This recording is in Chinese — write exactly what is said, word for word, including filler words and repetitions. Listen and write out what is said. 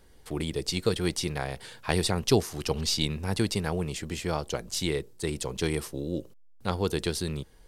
福利的机构就会进来，还有像就服中心，他就进来问你需不需要转介这一种就业服务，那或者就是你